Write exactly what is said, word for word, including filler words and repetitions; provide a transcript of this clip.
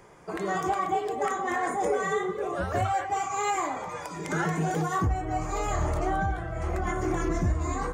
Adik-adik kita mahasiswa P P L, mahasiswa P P L, yuk, dari mahasiswa P P L.